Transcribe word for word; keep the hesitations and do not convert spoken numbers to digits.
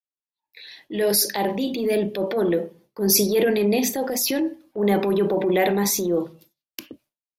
Los Arditi del Popolo consiguieron en esta ocasión un apoyo popular masivo.